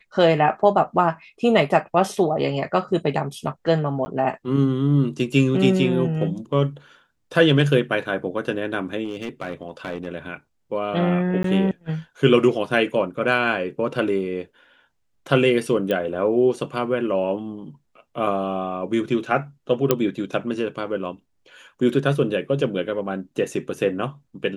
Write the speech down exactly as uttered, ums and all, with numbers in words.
เคยแล้วพวกแบบว่าที่ไหนจัดว่าสวยอย่างเงี้ยก็คือไปดำสโนว์เกิลมาหมดแล้วอืมจริงอืๆจริงๆผมมก็ถ้ายังไม่เคยไปไทยผมก็จะแนะนำให้ให้ไปของไทยเนี่ยแหละฮะว่าอืโอเคมคือเราดูของไทยก่อนก็ได้เพราะว่าทะเลทะเลส่วนใหญ่แล้วสภาพแวดล้อมเอ่อวิวทิวทัศน์ต้องพูดว่าวิวทิวทัศน์ไม่ใช่สภาพแวดล้อมวิวทิวทัศน์ส่วนใหญ่ก็จะเหมือนกันประมาณเจ็ดสิบเปอร์เซ็นต์เนาะมันเป็น